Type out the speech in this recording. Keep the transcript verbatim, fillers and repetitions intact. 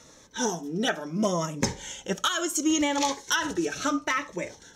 Oh, never mind. If I was to be an animal, I would be a humpback whale.